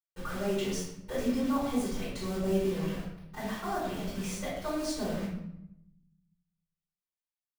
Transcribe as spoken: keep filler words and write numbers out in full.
Courageous that he did not hesitate to obey the order, and hardly had he stepped on the stone